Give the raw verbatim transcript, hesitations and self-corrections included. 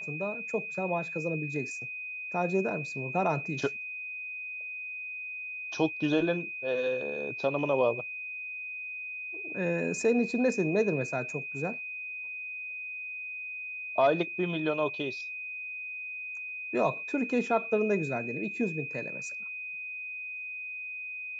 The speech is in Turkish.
altında çok güzel maaş kazanabileceksin. Tercih eder misin bu? Garanti iş. Çok, çok güzelin e, tanımına bağlı. E, senin için ne senin? Nedir mesela çok güzel? Aylık bir milyona okeyiz. Yok. Türkiye şartlarında güzel diyelim. iki yüz bin T L mesela.